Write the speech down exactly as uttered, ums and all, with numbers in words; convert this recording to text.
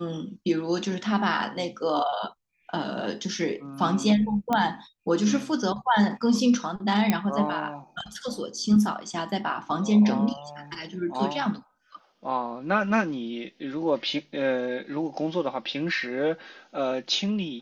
嗯，比如就是他把那个呃，就是房间嗯弄乱，我就是嗯负责换更新床单，然后再把呃哦厕所清扫一下，再把房间整理一下，哦大概就是做这样哦的。哦，那那你如果平呃如果工作的话，平时呃清理